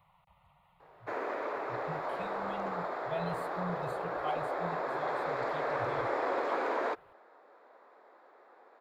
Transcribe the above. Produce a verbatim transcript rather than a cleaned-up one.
McEwen Valley School District High School is also located here.